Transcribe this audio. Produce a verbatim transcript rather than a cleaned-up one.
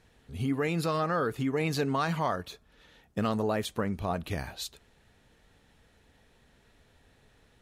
He reigns on earth. He reigns in my heart and on the LifeSpring podcast.